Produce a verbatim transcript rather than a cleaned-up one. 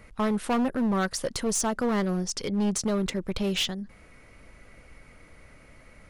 Our informant remarks that to a psychoanalyst it needs no interpretation.